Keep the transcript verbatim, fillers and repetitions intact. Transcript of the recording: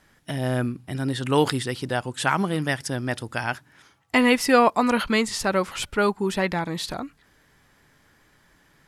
Um, en dan is het logisch dat je daar ook samen in werkt uh, met elkaar. En heeft u al andere gemeentes daarover gesproken, hoe zij daarin staan?